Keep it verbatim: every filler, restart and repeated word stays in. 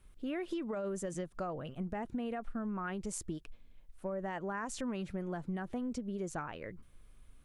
Here he rose as if going, and Beth made up her mind to speak, for that last arrangement left nothing to be desired.